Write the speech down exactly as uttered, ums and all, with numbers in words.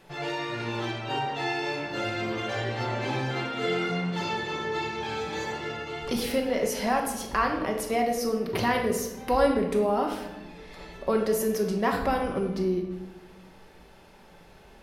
Ich finde, es hört sich an, als wäre das so ein kleines Bäumedorf und das sind so die Nachbarn und die